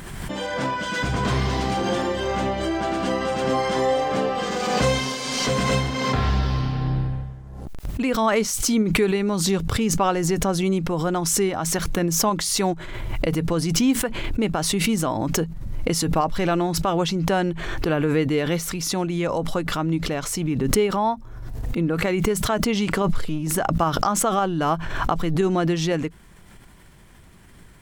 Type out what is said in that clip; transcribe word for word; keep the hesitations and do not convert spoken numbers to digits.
L'Iran estime que les mesures prises par les États-Unis pour renoncer à certaines sanctions étaient positives, mais pas suffisantes. Et ce pas après l'annonce par Washington de la levée des restrictions liées au programme nucléaire civil de Téhéran, une localité stratégique reprise par Ansarallah après deux mois de gel.